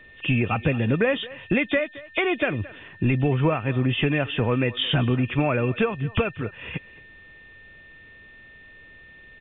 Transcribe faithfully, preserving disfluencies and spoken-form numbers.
Ce qui rappelle la noblesse, les têtes et les talons. Les bourgeois révolutionnaires se remettent symboliquement à la hauteur du peuple.